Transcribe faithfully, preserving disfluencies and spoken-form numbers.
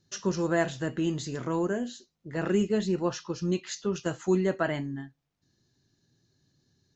Boscos oberts de pins i roures, garrigues i boscos mixtos de fulla perenne.